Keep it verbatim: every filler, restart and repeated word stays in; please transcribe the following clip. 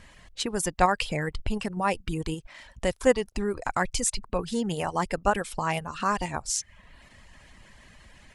She was a dark-haired, pink-and-white beauty that flitted through artistic bohemia like a butterfly in a hothouse.